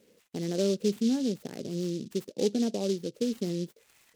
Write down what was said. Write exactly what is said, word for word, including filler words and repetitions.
and another location on the other side. And you just open up all these locations